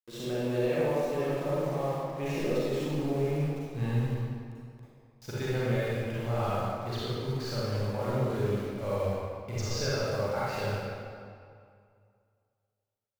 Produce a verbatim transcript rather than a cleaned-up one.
Så man laver ofte det, man kommer fra, hvilket også er super god mening. Mm. Så det her med, at du har Jesper Buch som en rollemodel og interesseret for aktier,